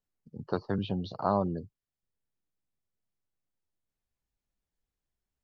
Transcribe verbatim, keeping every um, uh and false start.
انت ما بتحبش المسقعة ولا ايه؟